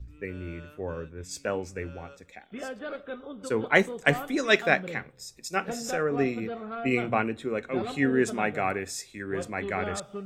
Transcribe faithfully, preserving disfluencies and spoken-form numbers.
they need for the spells they want to cast. So I I feel like that counts. It's not necessarily being bonded to like, oh, here is my goddess, here is my goddess